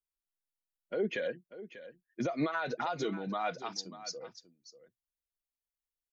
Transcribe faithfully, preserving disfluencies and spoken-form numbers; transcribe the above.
Okay, okay. Is that Mad Adam or Mad Atom? Sorry.